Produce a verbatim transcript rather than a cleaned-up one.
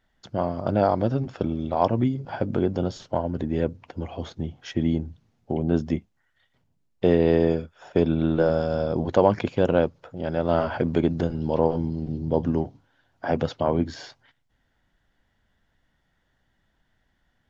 اسمع، انا عامه في العربي احب جدا اسمع عمرو دياب، تامر حسني، شيرين والناس دي. إيه في ال آه، وطبعا كيكا الراب، يعني انا احب جدا مروان بابلو، احب اسمع ويجز.